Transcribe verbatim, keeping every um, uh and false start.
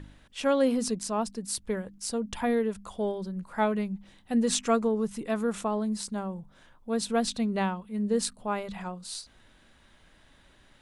Surely his exhausted spirit, so tired of cold and crowding and the struggle with the ever-falling snow, was resting now in this quiet house.